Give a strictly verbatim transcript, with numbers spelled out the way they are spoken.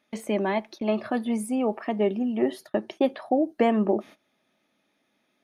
de ses maîtres qui l'introduisit auprès de l'illustre Pietro Bembo.